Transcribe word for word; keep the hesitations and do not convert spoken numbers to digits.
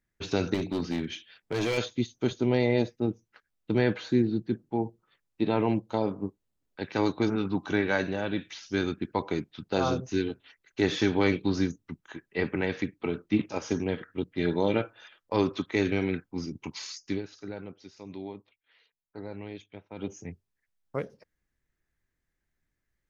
bastante inclusivos. Mas eu acho que isto depois também é esta, também é preciso tipo tirar um bocado aquela coisa do querer ganhar e perceber do tipo, ok, tu estás a Claro. dizer que queres ser bem inclusivo porque é benéfico para ti, está a ser benéfico para ti agora, ou tu queres mesmo inclusivo, porque se estivesse se calhar na posição do outro, se calhar não ias pensar assim. Oi?